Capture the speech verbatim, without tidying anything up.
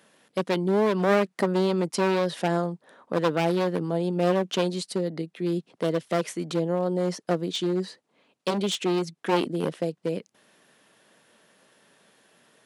If a new and more convenient material is found, or the value of the money matter changes to a degree that affects the generalness of its use, industry is greatly affected.